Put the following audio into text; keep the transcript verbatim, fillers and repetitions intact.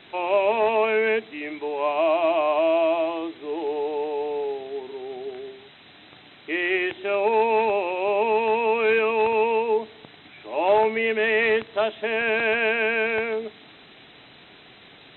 e timbo azoro che soio show mi messa